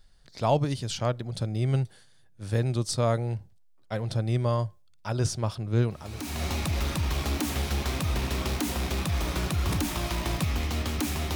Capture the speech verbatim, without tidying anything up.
glaube ich, es schadet dem Unternehmen, wenn sozusagen ein Unternehmer alles machen will und alles.